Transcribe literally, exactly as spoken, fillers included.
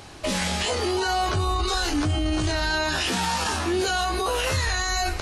너무 만나 너무